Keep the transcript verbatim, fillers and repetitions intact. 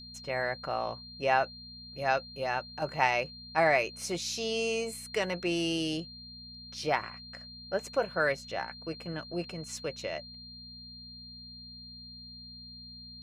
Hysterical. Yep. Yep. Yep. Okay. All right. So she's going to be Jack. Let's put her as Jack. We can we can switch it.